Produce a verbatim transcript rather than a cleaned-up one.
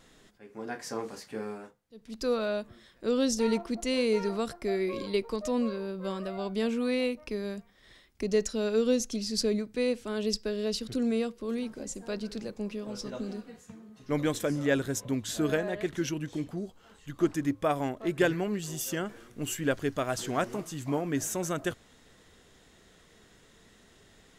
avec mon accent parce que... Je suis plutôt euh, heureuse de l'écouter et de voir qu'il est content de, ben, d'avoir bien joué, que, que d'être heureuse qu'il se soit loupé. Enfin, j'espérerais surtout le meilleur pour lui, quoi. C'est pas du tout de la concurrence entre nous deux. L'ambiance familiale reste donc sereine à quelques jours du concours. Du côté des parents, également musiciens, on suit la préparation attentivement mais sans interprétation.